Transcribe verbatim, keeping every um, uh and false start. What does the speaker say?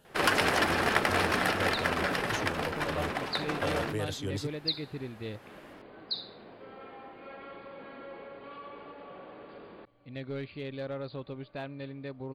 Güle de getirildi. İnegöl şehirler arası otobüs terminalinde